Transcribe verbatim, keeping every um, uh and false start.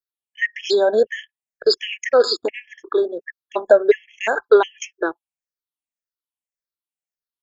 Ionit respecte del sistema endoclínic, com també la l'àcida.